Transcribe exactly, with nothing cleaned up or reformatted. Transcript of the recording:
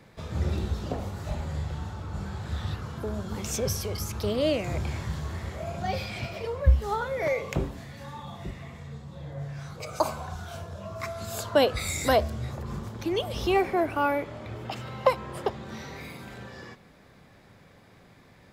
Oh, my sister's scared. Like, feel my heart. Oh. Wait, wait. Can you hear her heart?